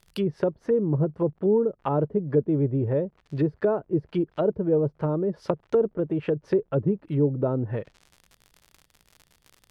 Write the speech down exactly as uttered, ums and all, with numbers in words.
की सबसे महत्वपूर्ण आर्थिक गतिविधि है, जिसका इसकी अर्थव्यवस्था में सत्तर प्रतिशत से अधिक योगदान है।